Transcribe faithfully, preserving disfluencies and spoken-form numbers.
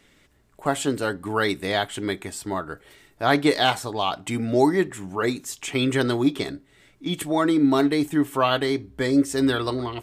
Questions are great. They actually make us smarter. I get asked a lot, do mortgage rates change on the weekend? Each morning, Monday through Friday, banks and their loan